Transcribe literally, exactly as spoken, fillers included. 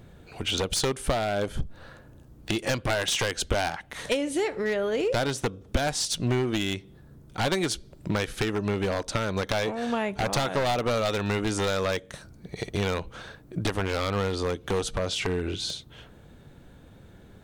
which is episode five, The Empire Strikes Back. Is it really? That is the best movie. I think it's my favorite movie of all time. Like I, oh my God. I talk a lot about other movies that I like, you know, different genres like Ghostbusters,